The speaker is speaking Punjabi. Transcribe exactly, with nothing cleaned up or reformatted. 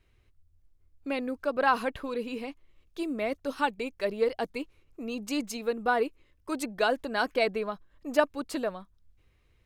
ਮੈਨੂੰ ਘਬਰਾਹਟ ਹੋ ਰਹੀ ਹੈ ਕੀ ਮੈਂ ਤੁਹਾਡੇ ਕਰੀਅਰ ਅਤੇ ਨਿੱਜੀ ਜੀਵਨ ਬਾਰੇ ਕੁੱਝ ਗਲਤ ਨਾ ਕਹਿ ਦੇਵਾਂ ਜਾਂ ਪੁੱਛ ਲਵਾਂ।